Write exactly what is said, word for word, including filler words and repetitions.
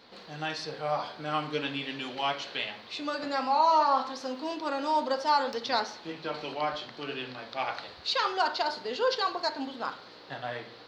And I said, oh, now I'm going to need a new watch band. Și mă gândeam, ah, trebuie să-mi cumpăr o nouă brățară de ceas. Picked up the watch and put it in my pocket. Și am luat ceasul de jos și l-am băgat în buzunar. And I